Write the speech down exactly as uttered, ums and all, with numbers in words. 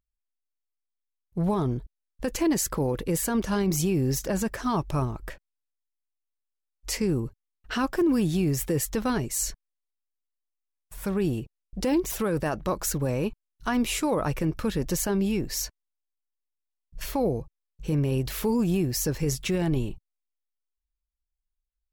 one. The tennis court is sometimes used as a car park. two. How can we use this device? three. Don't throw that box away. I'm sure I can put it to some use. four. He made full use of his journey.